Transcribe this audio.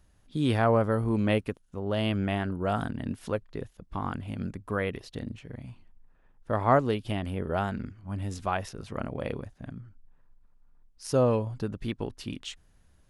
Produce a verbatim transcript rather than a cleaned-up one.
He, however, who maketh the lame man run, inflicteth upon him the greatest injury. For hardly can he run when his vices run away with him. So did the people teach